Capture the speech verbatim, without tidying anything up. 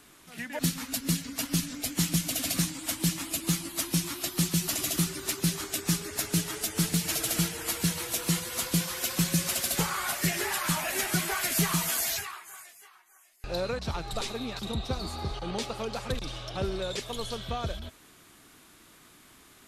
رجعت بحرينية، عندهم تشانس المنتخب البحريني، هل بيخلص الفارق؟